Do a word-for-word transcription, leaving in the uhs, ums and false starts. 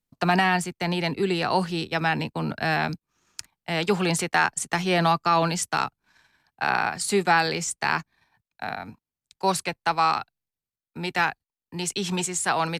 Mutta mä näen sitten niiden yli ja ohi ja mä niin kuin, äh, juhlin sitä, sitä hienoa, kaunista, äh, syvällistä, äh, koskettavaa, mitä niissä ihmisissä on,